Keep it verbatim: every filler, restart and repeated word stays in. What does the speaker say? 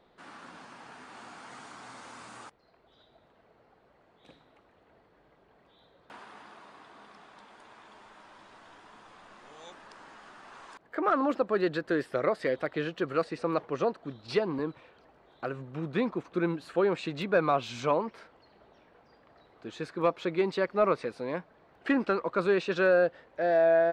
Come on, można powiedzieć, że to jest Rosja i takie rzeczy w Rosji są na porządku dziennym, ale w budynku, w którym swoją siedzibę ma rząd, to już jest chyba przegięcie jak na Rosję, co nie? Film ten okazuje się, że e,